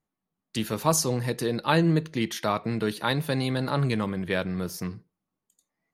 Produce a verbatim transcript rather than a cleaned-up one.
Die Verfassung hätte in allen Mitgliedstaaten durch Einvernehmen angenommen werden müssen.